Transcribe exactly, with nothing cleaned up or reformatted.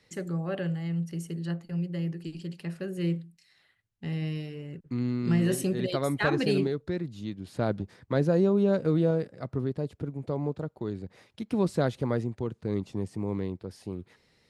agora, né? Não sei se ele já tem uma ideia do que, que ele quer fazer. É, Hum, mas ele, assim, para ele ele tava me se parecendo abrir. meio perdido, sabe? Mas aí eu ia, eu ia aproveitar e te perguntar uma outra coisa. O que que você acha que é mais importante nesse momento, assim?